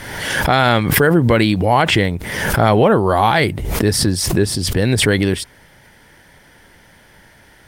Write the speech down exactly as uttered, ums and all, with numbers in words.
Um, for everybody watching, uh, what a ride this is. This has been this regular.